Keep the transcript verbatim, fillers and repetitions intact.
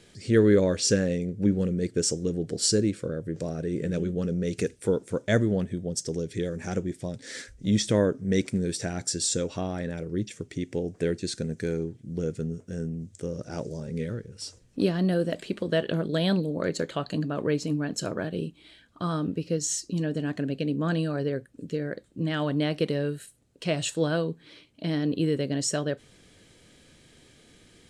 here we are saying we want to make this a livable city for everybody, and that we want to make it for, for everyone who wants to live here. And how do we find, you start making those taxes so high and out of reach for people, they're just going to go live in, in the outlying areas. Yeah, I know that people that are landlords are talking about raising rents already um, because, you know, they're not going to make any money, or they're they're now a negative cash flow, and either they're going to sell their